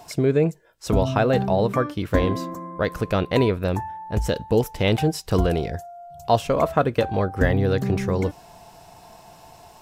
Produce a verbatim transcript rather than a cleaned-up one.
smoothing, so we'll highlight all of our keyframes, right-click on any of them, and set both tangents to linear. I'll show off how to get more granular control of